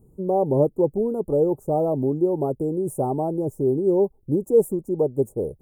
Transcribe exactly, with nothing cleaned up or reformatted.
માં મહત્વપૂર્ણ પ્રયોગશાળા મૂલ્યો માટેની સામાન્ય શ્રેણીઓ નીચે સૂચિબદ્ધ છે.